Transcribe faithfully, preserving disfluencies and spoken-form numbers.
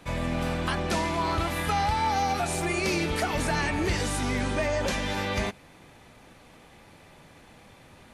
I don't wanna fall asleep, cause I miss you, baby.